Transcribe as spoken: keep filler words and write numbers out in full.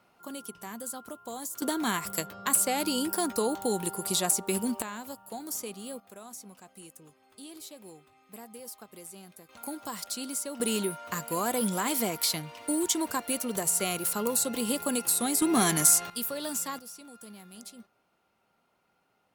conectadas ao propósito da marca. A série encantou o público, que já se perguntava como seria o próximo capítulo. E ele chegou. Bradesco apresenta Compartilhe Seu Brilho, agora em live action. O último capítulo da série falou sobre reconexões humanas e foi lançado simultaneamente em